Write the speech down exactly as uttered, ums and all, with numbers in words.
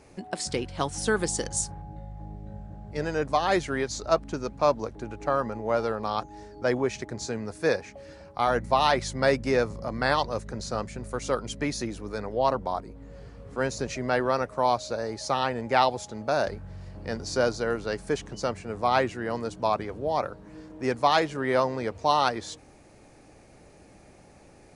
of State Health Services. In an advisory, it's up to the public to determine whether or not they wish to consume the fish. Our advice may give amount of consumption for certain species within a water body. For instance, you may run across a sign in Galveston Bay and it says there's a fish consumption advisory on this body of water. The advisory only applies